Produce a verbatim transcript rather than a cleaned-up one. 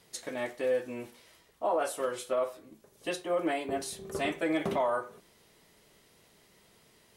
it's connected and all that sort of stuff. Just doing maintenance. Same thing in a car.